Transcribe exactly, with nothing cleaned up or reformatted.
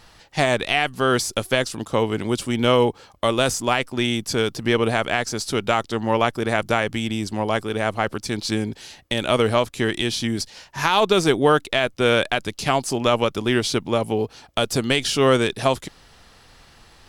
had adverse effects from COVID, in which we know are less likely to, to be able to have access to a doctor, more likely to have diabetes, more likely to have hypertension and other healthcare issues. How does it work at the at the council level, at the leadership level, uh, to make sure that healthcare